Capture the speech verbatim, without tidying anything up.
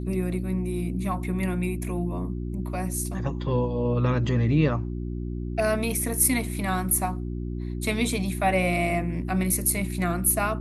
superiori, quindi diciamo più o meno mi ritrovo in Hai questo. fatto la ragioneria? Eh, Amministrazione e finanza, cioè invece di fare mm, amministrazione e finanza